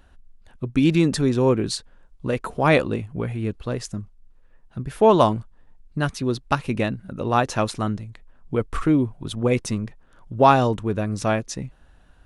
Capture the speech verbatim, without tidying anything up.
obedient to his orders, lay quietly where he had placed them. And before long, Natty was back again at the lighthouse landing, where Prue was waiting, wild with anxiety.